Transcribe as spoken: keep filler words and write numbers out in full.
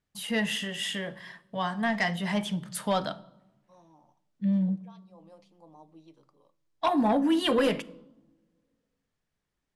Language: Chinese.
确实是，哇，那感觉还挺不错的。哦，我不知道嗯，你有没有听过毛不易的歌。哦，毛不易我也